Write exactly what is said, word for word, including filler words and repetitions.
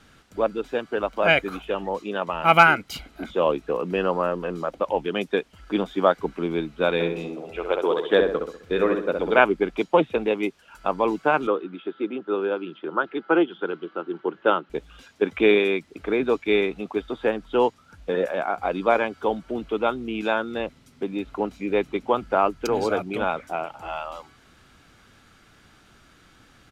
guardo sempre la parte, ecco, diciamo in avanti, avanti. Di solito, almeno, ma, ma, ovviamente qui non si va a complementare un giocatore, certo l'errore è stato grave, perché poi se andavi a valutarlo e dice sì, l'Inter doveva vincere, ma anche il pareggio sarebbe stato importante, perché credo che in questo senso eh, arrivare anche a un punto dal Milan per gli scontri diretti e quant'altro, esatto. Ora il Milan ha, ha